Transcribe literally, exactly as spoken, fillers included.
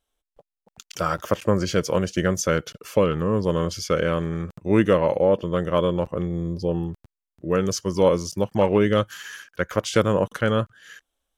da quatscht man sich jetzt auch nicht die ganze Zeit voll, ne? Sondern es ist ja eher ein ruhigerer Ort und dann gerade noch in so einem Wellness-Resort ist es noch mal ruhiger. Da quatscht ja dann auch keiner.